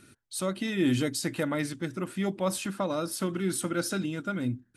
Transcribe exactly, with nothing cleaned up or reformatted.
Só que, já que você quer mais hipertrofia, eu posso te falar sobre, sobre essa linha também.